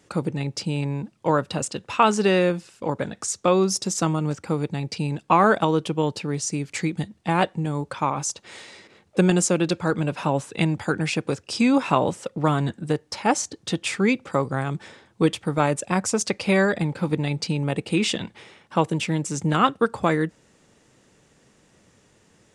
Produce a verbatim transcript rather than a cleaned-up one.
COVID nineteen or have tested positive or been exposed to someone with COVID nineteen are eligible to receive treatment at no cost. The Minnesota Department of Health, in partnership with Q Health, run the Test to Treat program, which provides access to care and COVID nineteen medication. Health insurance is not required